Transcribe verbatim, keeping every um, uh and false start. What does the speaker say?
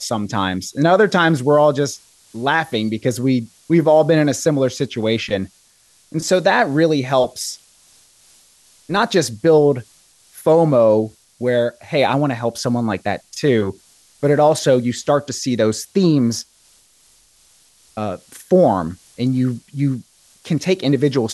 sometimes. And other times we're all just laughing because we, we've all been in a similar situation. And so that really helps not just build FOMO where, hey, I want to help someone like that too, but it also, you start to see those themes uh, form, and you, you can take individual